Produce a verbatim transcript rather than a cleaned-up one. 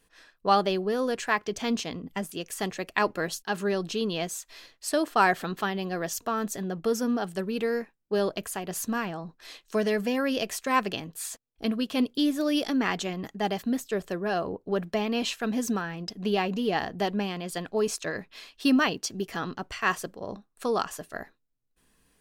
While they will attract attention as the eccentric outbursts of real genius, so far from finding a response in the bosom of the reader, will excite a smile, for their very extravagance, and we can easily imagine that if Mister Thoreau would banish from his mind the idea that man is an oyster, he might become a passable philosopher.